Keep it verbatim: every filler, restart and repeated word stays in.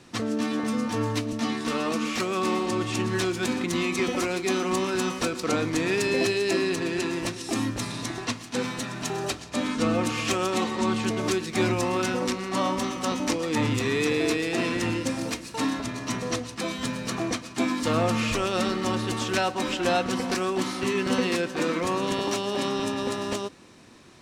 Саша очень любит книги про героев и про месть. Саша хочет быть героем, а он такой и есть. Саша носит шляпу в шляпе страусиное перо.